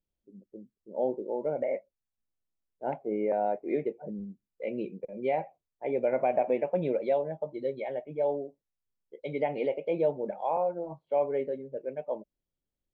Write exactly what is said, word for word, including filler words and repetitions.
từng, từng, từng ô từng ô rất là đẹp. Đó thì uh, chủ yếu chụp hình trải nghiệm cảm giác. Bây giờ và đặc biệt nó có nhiều loại dâu, nó không chỉ đơn giản là cái dâu em chỉ đang nghĩ là cái trái dâu màu đỏ đúng không? Strawberry thôi, nhưng thực ra nó còn